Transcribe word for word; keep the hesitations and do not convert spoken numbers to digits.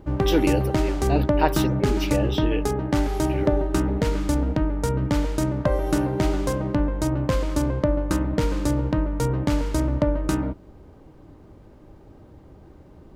治理的怎么样，但他其实目前是就是